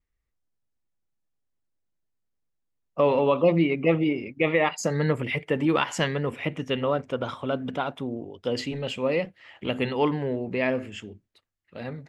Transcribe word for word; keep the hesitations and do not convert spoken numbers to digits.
هو هو جافي جافي جافي احسن منه في الحته دي، واحسن منه في حته ان هو التدخلات بتاعته غشيمه شويه، لكن اولمو بيعرف يشوط، فاهم؟